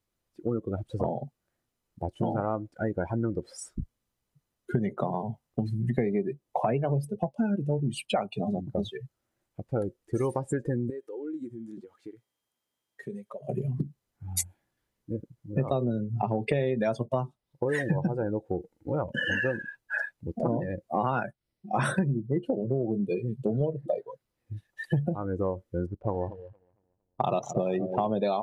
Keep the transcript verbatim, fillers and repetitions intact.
오늘 거가 합쳐서 어. 맞춘 어. 사람 아이가 한 명도 없었어. 그러니까 우리가 이게 과일이라고 했을 때 파파야를 떠오르기 쉽지 않긴 하잖아 사실. 파파야 들어봤을 텐데 떠올리기 힘들지 확실히. 그러니까 말이야. 아, 네, 일단은 아 오케이 내가 졌다. 어려운 거 하자 해놓고 뭐야 완전 못하네. 어, 아, 아 왜 이렇게 어려워 근데 너무 어렵다 이거. 다음에 더 연습하고 하고. 알았어. 아, 다음에 내가